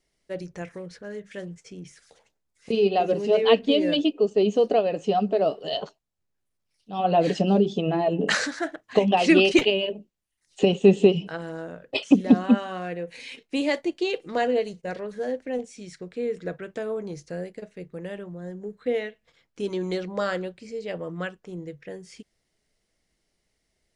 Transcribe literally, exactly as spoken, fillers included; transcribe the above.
Garita Rosa de Francisco. Sí, la Es muy versión. Aquí en divertida. México se hizo otra versión, pero ugh, no, la versión original con Creo que Galleque. Sí, sí, sí. Ah, claro. Fíjate que Margarita Rosa de Francisco, que es la protagonista de Café con Aroma de Mujer, tiene un hermano que se llama Martín de Francisco.